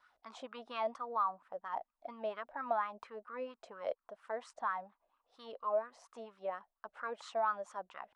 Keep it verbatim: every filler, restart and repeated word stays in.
and she began to long for that, and made up her mind to agree to it the first time he or Stevia approached her on the subject.